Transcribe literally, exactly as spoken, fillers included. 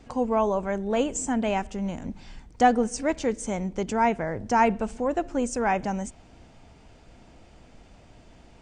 rollover late Sunday afternoon. Douglas Richardson, the driver, died before the police arrived on the scene.